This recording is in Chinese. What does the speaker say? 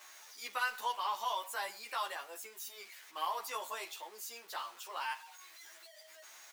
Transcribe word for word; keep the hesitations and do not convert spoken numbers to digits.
一般脱毛后，在一到两个星期，毛就会重新长出来。